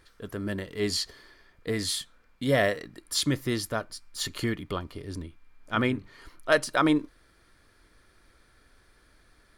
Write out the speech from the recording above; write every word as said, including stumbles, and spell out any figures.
at the minute is is yeah, Smith is that security blanket, isn't he? I mean, I mean,